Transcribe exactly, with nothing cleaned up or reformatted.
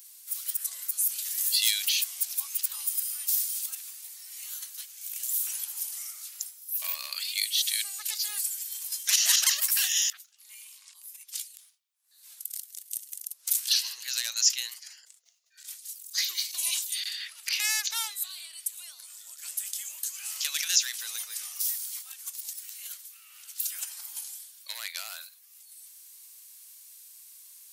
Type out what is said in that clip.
Huge. Oh, huge, dude. Look at you. Because I got the skin. Okay, look at this Reaper. Look, look, look. Oh my god.